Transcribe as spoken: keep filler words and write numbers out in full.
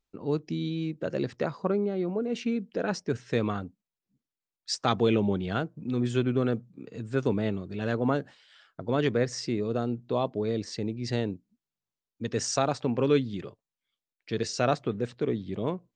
ότι τα τελευταία χρόνια η Ομόνοια έχει τεράστιο θέμα στα ΑΠΟΕΛ-Ομόνοια. Νομίζω ότι τούτο είναι δεδομένο. Δηλαδή ακόμα ακόμα και πέρσι όταν το ΑΠΟΕΛ συνίκησε με τεσσάρα στον πρώτο γύρο και τεσσάρα στον δεύτερο γύρο